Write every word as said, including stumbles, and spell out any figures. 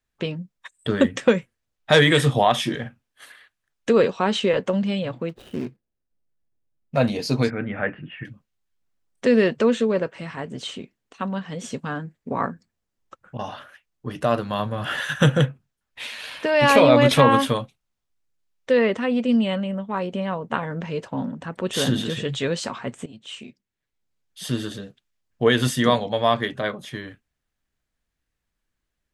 冰。对，对还有一个是滑雪，对，滑雪冬天也会去。那你也是会和女孩子去吗？对对，都是为了陪孩子去，他们很喜欢玩儿。哇，伟大的妈妈，对啊，因不错啊，不为他错不错，对他一定年龄的话，一定要有大人陪同，他不准就是是是是只有小孩自己去。是是是，我也是希望我对，妈妈可以带我去